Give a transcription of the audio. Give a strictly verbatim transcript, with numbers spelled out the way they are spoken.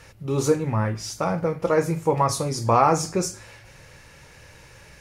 dos animais, tá? Então traz informações básicas